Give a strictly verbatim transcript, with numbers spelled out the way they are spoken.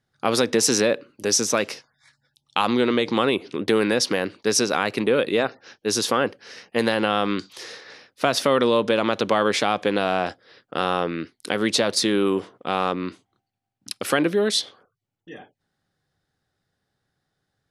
I was like, this is it. This is like, I'm going to make money doing this, man. This is, I can do it. Yeah, this is fine. And then um, fast forward a little bit, I'm at the barbershop and uh, um, I reach out to um, a friend of yours. Yeah.